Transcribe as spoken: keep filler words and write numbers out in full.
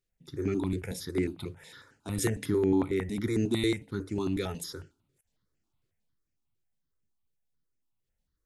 che rimangono impresse dentro. Ad esempio, eh, dei Green Day, ventuno Guns.